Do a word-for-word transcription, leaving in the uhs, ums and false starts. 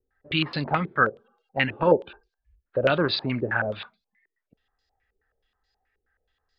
peace and comfort and hope that others seem to have.